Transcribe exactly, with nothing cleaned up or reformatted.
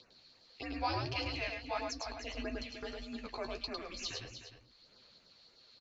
and one can have one's content differently according to a research.